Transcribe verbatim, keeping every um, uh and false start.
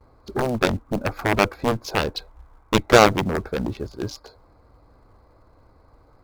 Das Umdenken erfordert viel Zeit, egal wie notwendig es ist.